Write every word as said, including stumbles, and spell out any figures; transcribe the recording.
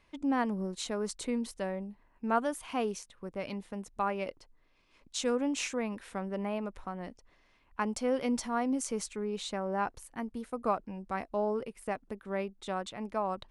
Man will show his tombstone. Mothers haste with their infants by it. Children shrink from the name upon it, until in time his history shall lapse and be forgotten by all except the great Judge and God.